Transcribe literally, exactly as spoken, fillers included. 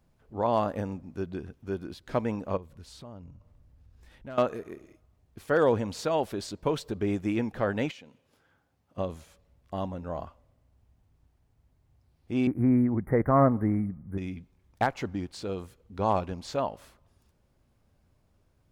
Ra and the, the coming of the sun. Now, Pharaoh himself is supposed to be the incarnation of Amun-Ra. He, he would take on the, the attributes of God himself.